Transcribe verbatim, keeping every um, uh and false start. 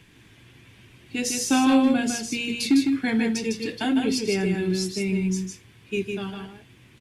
His soul must be too primitive to understand those things, he thought.